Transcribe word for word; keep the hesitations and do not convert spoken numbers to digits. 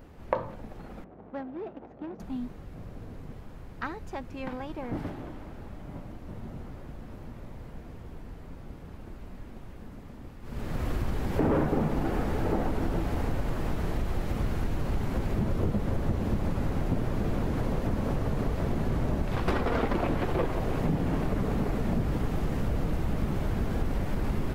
Will you excuse me? I'll talk to you later.